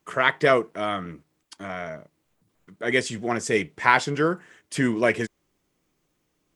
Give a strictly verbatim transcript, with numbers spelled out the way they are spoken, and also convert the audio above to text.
cracked out, um, uh, I guess you want to say passenger to like his